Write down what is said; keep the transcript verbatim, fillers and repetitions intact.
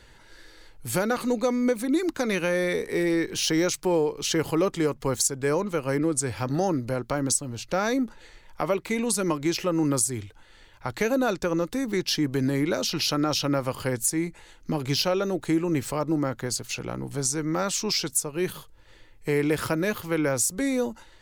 ואנחנו גם מבינים כנראה שיש פה, שיכולות להיות פה הפסדי הון, וראינו את זה המון ב-אלפיים עשרים ושתיים, אבל כאילו זה מרגיש לנו נזיל. הקרן האלטרנטיבית שהיא בנעילה של שנה, שנה וחצי, מרגישה לנו כאילו נפרדנו מהכסף שלנו, וזה משהו שצריך אה, לחנך ולהסביר,